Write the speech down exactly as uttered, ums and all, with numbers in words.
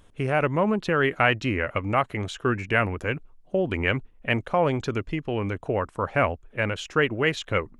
He had a momentary idea of knocking Scrooge down with it, holding him, and calling to the people in the court for help and a strait waistcoat.